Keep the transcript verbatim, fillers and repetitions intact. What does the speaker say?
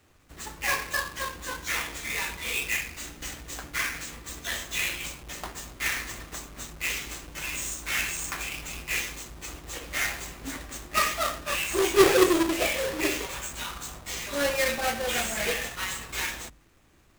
Well, your butt doesn't hurt.